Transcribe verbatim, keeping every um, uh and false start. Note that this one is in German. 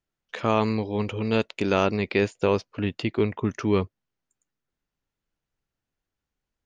kamen rund hundert geladene Gäste aus Politik und Kultur.